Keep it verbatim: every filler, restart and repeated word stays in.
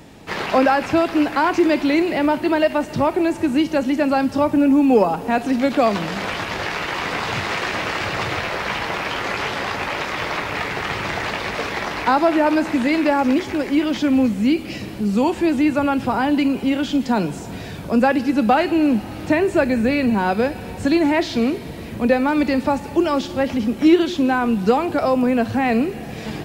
Und als vierten Artie McLynn. Er macht immer ein etwas trockenes Gesicht, das liegt an seinem trockenen Humor. Herzlich willkommen. Aber wir haben es gesehen, wir haben nicht nur irische Musik so für Sie, sondern vor allen Dingen irischen Tanz. Und seit ich diese beiden Tänzer gesehen habe, Celine Hession und der Mann mit dem fast unaussprechlichen irischen Namen Donca O'Monaghan,